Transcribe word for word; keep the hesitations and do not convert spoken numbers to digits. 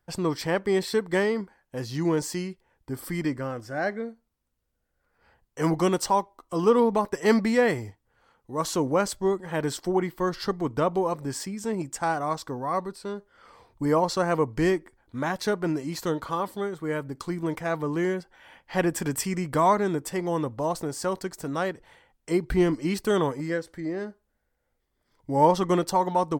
national championship game as U N C defeated Gonzaga. And we're going to talk a little about the N B A. Russell Westbrook had his forty-first triple-double of the season. He tied Oscar Robertson. We also have a big matchup in the Eastern Conference. We have the Cleveland Cavaliers headed to the T D Garden to take on the Boston Celtics tonight, eight p.m. Eastern on E S P N. We're also going to talk about the